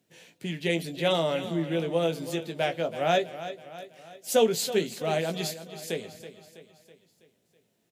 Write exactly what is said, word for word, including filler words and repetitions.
Peter, James, and John, who he really was, and zipped it back up, right? So to speak, right? I'm just saying.